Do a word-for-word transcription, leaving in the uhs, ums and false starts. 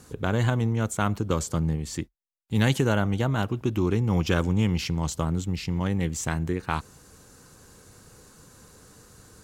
برای همین میاد سمت داستان نویسی. اینایی که دارم میگم مربوط به دوره نوجوانی میشیماست. هنوز میشیمای نویسنده قهر